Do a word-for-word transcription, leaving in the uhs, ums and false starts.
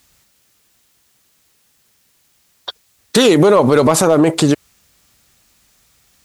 Sí, bueno, pero pasa también que yo